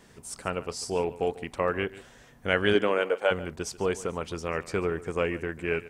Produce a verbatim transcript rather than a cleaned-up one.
it's kind of a slow, bulky target, and I really don't end up having to displace that much as an artillery because I either get